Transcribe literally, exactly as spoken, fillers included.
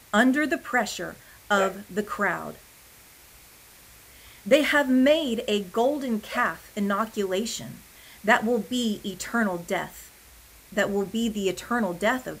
under the pressure of the crowd. They have made a golden calf inoculation that will be eternal death, that will be the eternal death of